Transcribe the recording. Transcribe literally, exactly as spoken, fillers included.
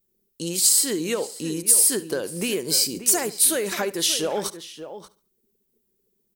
一次又一次的练习，在最嗨的时候